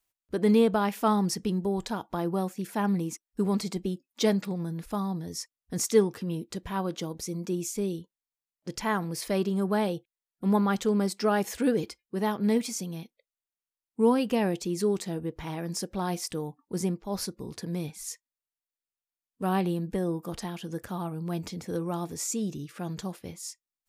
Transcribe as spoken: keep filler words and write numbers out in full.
but the nearby farms had been bought up by wealthy families who wanted to be gentlemen farmers and still commute to power jobs in D C. The town was fading away, and one might almost drive through it without noticing it. Roy Geraghty's auto repair and supply store was impossible to miss. Riley and Bill got out of the car and went into the rather seedy front office.